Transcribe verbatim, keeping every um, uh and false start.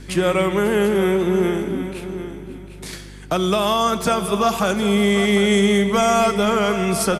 كرمك ألا تفضحني بعد أن